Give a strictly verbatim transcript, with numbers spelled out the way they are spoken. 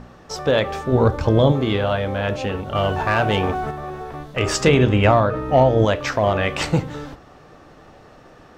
Aspect for Columbia, I imagine, of having a state-of-the-art, all electronic